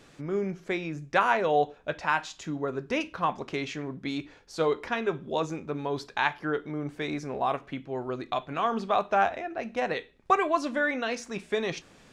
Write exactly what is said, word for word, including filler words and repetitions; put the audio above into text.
moon phase dial attached to where the date complication would be, so it kind of wasn't the most accurate moon phase, and a lot of people were really up in arms about that, and I get it. But it was a very nicely finished